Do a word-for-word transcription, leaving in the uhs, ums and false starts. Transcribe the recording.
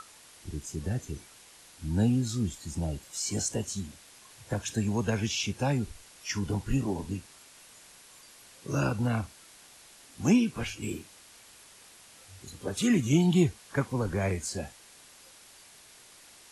Председатель наизусть знает все статьи, так что его даже считают чудом природы. Ладно, мы пошли. Заплатили деньги, как полагается.